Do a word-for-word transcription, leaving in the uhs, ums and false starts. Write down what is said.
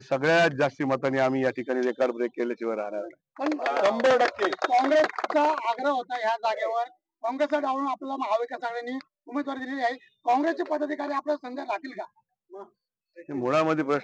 सगळ्यात जास्ती मतांनी आम्ही या ठिकाणी रेकॉर्ड ब्रेक केल्याशिवाय राहणार पण शंभर टक्के काँग्रेसचा आग्रह होता ह्या जागेवर काँग्रेसचा डावून आपल्याला महाविकास आघाडीने उमेदवारी दिलेली आहे काँग्रेसचे पदाधिकारी आपल्या संघात राहतील का मुळामध्ये